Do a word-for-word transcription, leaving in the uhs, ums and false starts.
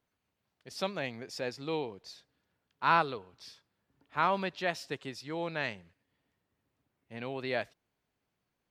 It's something that says, Lord, our Lord, how majestic is your name in all the earth.